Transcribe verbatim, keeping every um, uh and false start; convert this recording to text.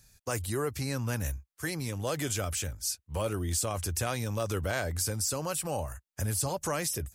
Like European linen, premium luggage options, buttery soft Italian leather bags, and so much more. And it's all priced at